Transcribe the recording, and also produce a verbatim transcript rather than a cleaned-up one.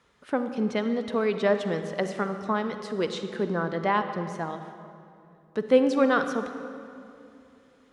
from condemnatory judgments as from a climate to which he could not adapt himself. But things were not so